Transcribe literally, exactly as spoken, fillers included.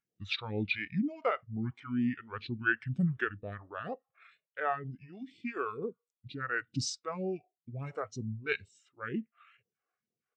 astrology, you know that Mercury in retrograde can kind of get a bad rap, and you'll hear Janet dispel why that's a myth, right?